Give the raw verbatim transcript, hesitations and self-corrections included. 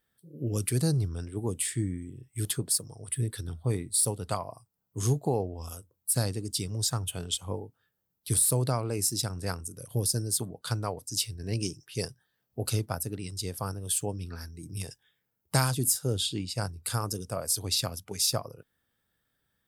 我觉得你们如果去 YouTube 什么，我觉得可能会搜得到啊。如果我在这个节目上传的时候就搜到类似像这样子的，或甚至是我看到我之前的那个影片，我可以把这个连结放在那个说明栏里面，大家去测试一下，你看到这个到底是会笑还是不会笑的人。